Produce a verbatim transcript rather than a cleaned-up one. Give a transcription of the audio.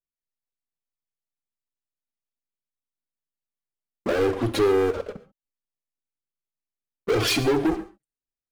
Bah écoute, euh, merci beaucoup.